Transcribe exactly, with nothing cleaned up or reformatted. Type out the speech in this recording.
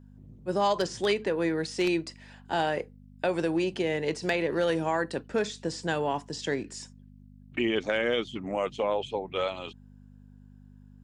With all the sleet that we received uh, over the weekend, it's made it really hard to push the snow off the streets. It has, and what's also done is